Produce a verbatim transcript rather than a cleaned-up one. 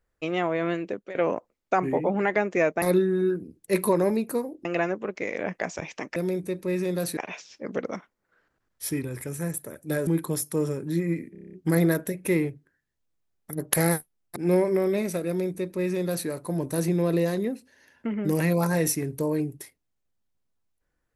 pequeña, obviamente, pero tampoco es Sí. una cantidad tan, Al económico, tan grande porque las casas están obviamente pues en la ciudad, caras, es verdad. sí, las casas están las muy costosas. Y imagínate que acá no, no necesariamente pues en la ciudad como tal, sino aledaños, Ujú. no se baja de ciento veinte.